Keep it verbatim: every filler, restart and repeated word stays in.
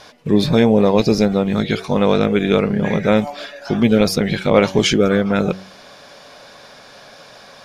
روزهای ملاقات زندانیها که خانواده‌ام به دیدارم میآمدند خوب میدانستم که خبر خوشی برایم ندارند.